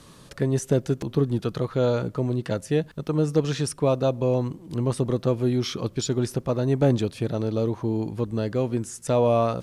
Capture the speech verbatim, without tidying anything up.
Tylko niestety utrudni to trochę komunikację, natomiast dobrze się składa, bo most obrotowy już od pierwszego listopada nie będzie otwierany dla ruchu wodnego, więc cała